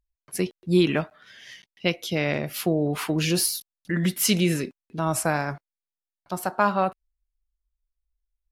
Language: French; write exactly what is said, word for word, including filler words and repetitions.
Tu sais, il est là. Fait que euh, faut, faut juste l'utiliser dans sa, dans sa part